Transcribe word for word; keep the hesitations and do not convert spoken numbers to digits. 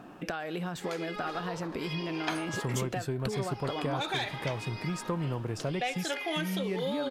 tai lihasvoimiltaan vähäisempi ihminen on, niin Son sitä turvattomampi. Okay. Caos en Cristo. Mi nombre es Alexis. Y el día